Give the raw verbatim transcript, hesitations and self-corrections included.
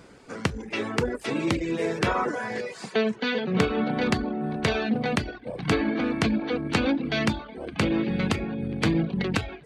And we're feeling alright.